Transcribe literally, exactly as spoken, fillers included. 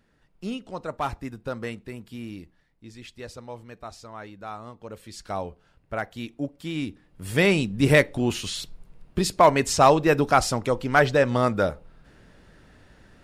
Em contrapartida também tem que existir essa movimentação aí da âncora fiscal para que o que vem de recursos, principalmente saúde e educação, que é o que mais demanda